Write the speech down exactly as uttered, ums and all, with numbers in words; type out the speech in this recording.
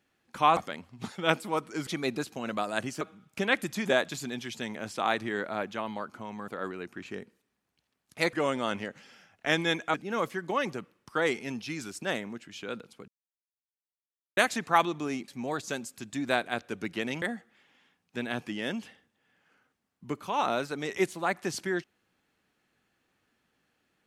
Coughing. That's what she made this point about that. He said, connected to that, just an interesting aside here, uh, John Mark Comer, I really appreciate heck going on here. And then, uh, you know, if you're going to pray in Jesus' name, which we should, that's what, it actually probably makes more sense to do that at the beginning than at the end. Because, I mean, it's like the Spirit.